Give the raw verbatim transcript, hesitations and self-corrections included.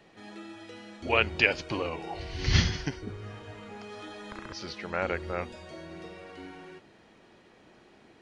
One death blow. This is dramatic, though.